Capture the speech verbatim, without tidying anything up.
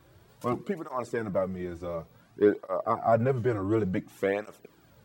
What people don't understand about me is uh, it, uh, I, I've never been a really big fan of it.